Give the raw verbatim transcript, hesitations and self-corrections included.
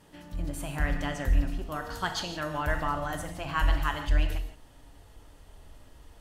In the Sahara Desert, you know, people are clutching their water bottle as if they haven't had a drink.